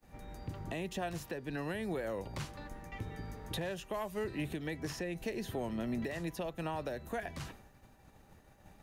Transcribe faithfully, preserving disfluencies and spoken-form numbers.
ain't trying to step in the ring with Errol. Terrence Crawford, you can make the same case for him. I mean, Danny talking all that crap.